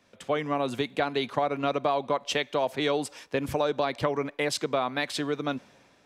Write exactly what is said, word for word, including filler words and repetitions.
Between runners, Vic Gundy, Crichton Nutterbale got checked off heels, then followed by Kelton Escobar, Maxi Rhythm and